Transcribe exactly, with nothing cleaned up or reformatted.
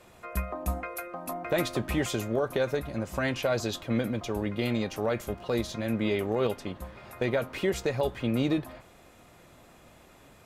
Thanks to Pierce's work ethic and the franchise's commitment to regaining its rightful place in N B A royalty, they got Pierce the help he needed